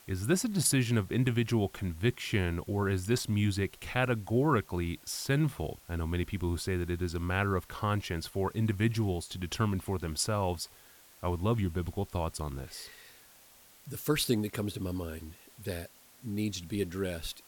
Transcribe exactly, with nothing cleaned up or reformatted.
Is this a decision of individual conviction, or is this music categorically sinful? I know many people who say that it is a matter of conscience for individuals to determine for themselves. I would love your biblical thoughts on this. The first thing that comes to my mind that needs to be addressed